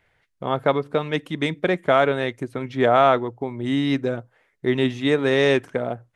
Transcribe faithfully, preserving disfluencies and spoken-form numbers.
Então acaba ficando meio que bem precário, né? Questão de água, comida, energia elétrica.